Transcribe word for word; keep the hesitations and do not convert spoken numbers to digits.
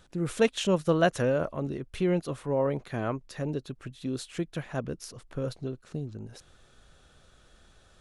The reflection of the latter on the appearance of Roaring Camp tended to produce stricter habits of personal cleanliness.